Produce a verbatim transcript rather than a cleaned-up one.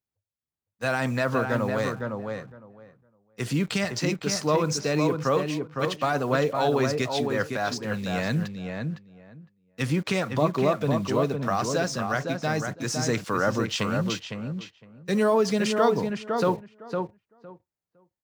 that I'm never going to win. Gonna win. If you can't if take you can't the slow take and steady, slow approach, and steady approach, which by the way, by always, the way gets always you there faster, there in, the faster in the end, if you can't if buckle you can't up and enjoy the process and recognize that this is a forever change, then you're always going to struggle. So, so